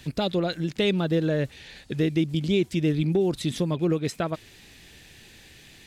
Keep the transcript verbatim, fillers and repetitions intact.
La, il tema del, de, dei biglietti, dei rimborsi, insomma quello che stava